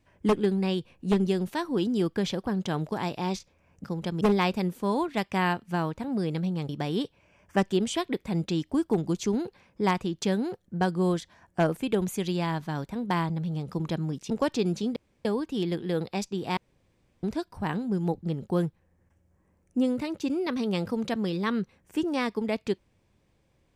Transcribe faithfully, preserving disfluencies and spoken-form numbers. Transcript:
Lực lượng này dần dần phá hủy nhiều cơ sở quan trọng của i ét, giành lại thành phố Raqqa vào tháng mười năm hai không một bảy và kiểm soát được thành trì cuối cùng của chúng là thị trấn Baghouz ở phía đông Syria vào tháng ba năm hai không một chín. Trong quá trình chiến đấu thì lực lượng ét đê ép tổn thất khoảng mười một nghìn quân. Nhưng tháng chín năm hai không một lăm, phía Nga cũng đã trực